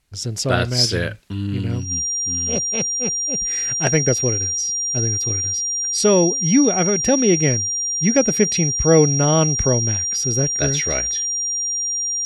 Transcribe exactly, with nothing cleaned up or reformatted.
And so that's I imagine, it. Mm-hmm. you know, I think that's what it is. I think that's what it is. So you, uh, tell me again, you got the fifteen Pro non-Pro Max. Is that correct? That's right.